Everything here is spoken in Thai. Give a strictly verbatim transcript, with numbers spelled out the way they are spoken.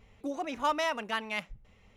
กูก็มีพ่อแม่เหมือนกันไง